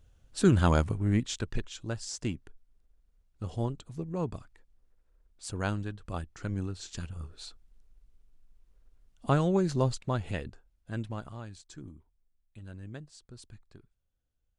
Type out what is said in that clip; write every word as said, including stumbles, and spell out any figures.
Soon, however, we reached a pitch less steep, the haunt of the roebuck, surrounded by tremulous shadows. I always lost my head, and my eyes too, in an immense perspective.